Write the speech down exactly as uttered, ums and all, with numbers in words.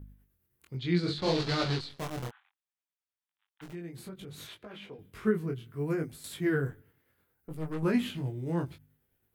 When Jesus told God his Father, we're getting such a special, privileged glimpse here of the relational warmth